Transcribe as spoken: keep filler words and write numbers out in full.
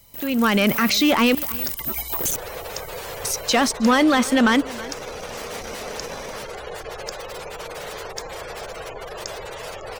Doing one, and actually I am just one lesson a month.